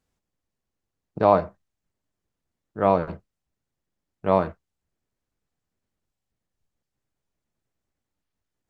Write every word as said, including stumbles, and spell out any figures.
Rồi, rồi, rồi.